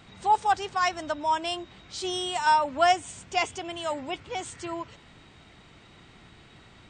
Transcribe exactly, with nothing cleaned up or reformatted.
four forty-five in the morning, she uh, was testimony or witness to